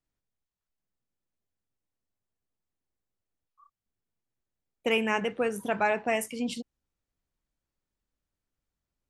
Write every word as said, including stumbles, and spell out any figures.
Treinar depois do trabalho parece que a gente